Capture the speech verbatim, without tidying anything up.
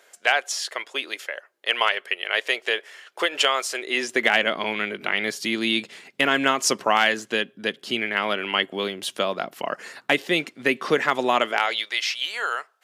That's completely fair, in my opinion. I think that Quentin Johnston is the guy to own in a dynasty league, and I'm not surprised that that Keenan Allen and Mike Williams fell that far. I think they could have a lot of value this year